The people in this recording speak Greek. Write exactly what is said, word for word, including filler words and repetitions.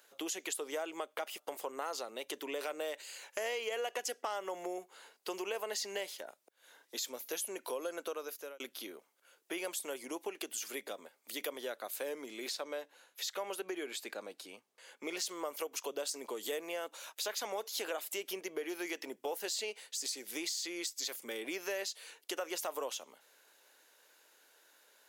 Τούσε και στο διάλειμμα κάποιοι τον φωνάζανε και του λέγανε «Hey, έλα κάτσε πάνω μου». Τον δουλεύανε συνέχεια. Οι συμμαθητές του Νικόλα είναι τώρα Δευτέρα Λυκείου. Πήγαμε στην Αργυρούπολη και τους βρήκαμε. Βγήκαμε για καφέ, μιλήσαμε. Φυσικά όμως δεν περιοριστήκαμε εκεί. Μίλησαμε με ανθρώπους κοντά στην οικογένεια. Ψάξαμε ό,τι είχε γραφτεί εκείνη την περίοδο για την υπόθεση, στις ειδήσεις, στις εφημερίδες και τα διασταυρώσαμε.